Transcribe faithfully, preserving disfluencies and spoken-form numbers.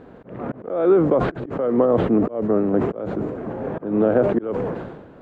I live about sixty-five miles from the Bob Run, Lake Placid, and I have to get up